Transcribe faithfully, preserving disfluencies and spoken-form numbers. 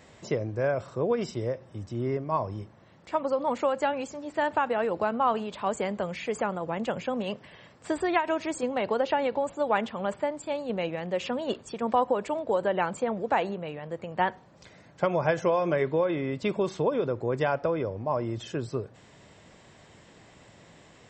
显的核威胁以及贸易。川普总统说将于星期三发表有关贸易、朝鲜等事项的完整声明。此次亚洲之行，美国的商业公司完成了三千亿美元的生意，其中包括中国的两千五百亿美元的订单。川普还说，美国与几乎所有的国家都有贸易赤字。